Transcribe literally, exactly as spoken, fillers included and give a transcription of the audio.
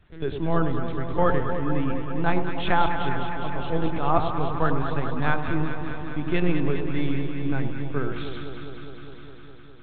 This morning is recorded in the ninth chapter of the Holy Gospel according to Saint Matthew, beginning with the ninth verse.